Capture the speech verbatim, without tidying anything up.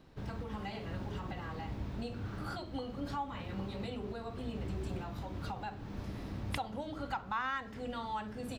ถ้ากูทำได้อย่างนั้นกูทำไปนานแล้วนี่คือมึงเพิ่งเข้าใหม่อะมึงยังไม่รู้เว้ยว่าพี่ลินจริงๆแล้วเขาเขาแบบสองทุ่มคือกลับบ้านคือนอนคือ